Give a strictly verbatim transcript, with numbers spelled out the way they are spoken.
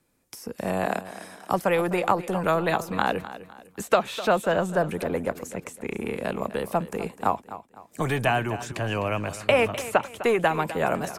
eh, allt vad det är. Och det är alltid den rörliga som är störst, så att säga. Så där brukar ligga på sextio eller vad blir femtio. Ja. Och det är där du också kan göra mest? Exakt, det är där man kan göra mest